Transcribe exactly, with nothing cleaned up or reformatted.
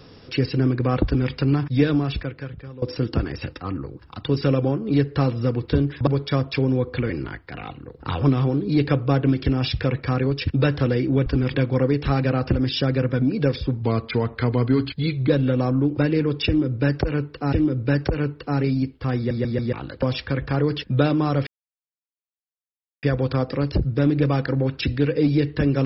የስነ ምግባር ትምህርትና የማሽከርከር ክህሎት ስልጠና ይሰጣሉ። አቶ ሰለሞን የታዘቡትን ባቦቻቸውን ወክለው ይናገራሉ። አሁን አሁን የከባድ መኪና አሽከርካሪዎች በተለይ ወደ ትምህርት ጎረቤት ሀገራት ለመሻገር በሚደርሱባቸው አካባቢዎች ይገለላሉ፣ በሌሎችም በጥርጣሬም በጥርጣሬ ይታያል። አሽከርካሪዎች በማረፊያ ቦታ እጥረት፣ በምግብ አቅርቦት ችግር እየተንገ